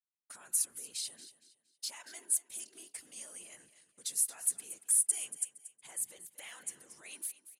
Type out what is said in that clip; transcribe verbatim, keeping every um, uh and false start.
Conservation. Chapman's pygmy chameleon, which was thought to be extinct, has been found in the rainforest.